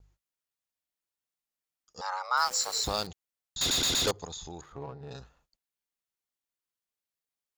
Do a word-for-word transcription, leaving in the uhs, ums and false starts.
Роман Сосонь. Все прослушивание.